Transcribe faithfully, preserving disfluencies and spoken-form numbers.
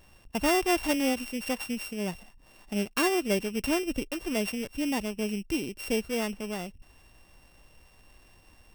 Apologize homeopathy substance to the letter, and an hour later returned with the information that Pierre Meadow was indeed safely on her way.